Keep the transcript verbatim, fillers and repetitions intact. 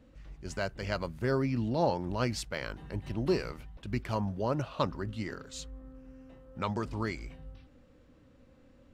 is that they have a very long lifespan and can live to become one hundred years. Number three.